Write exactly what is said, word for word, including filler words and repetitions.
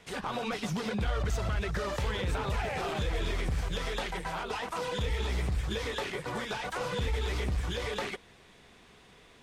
I'm gonna make these women nervous around their girlfriends. I like it, lick it, lick it, lick it, lick it. I like it, lick it, lick it, lick it, lick it. We like it, lick it, lick it, lick it, lick it.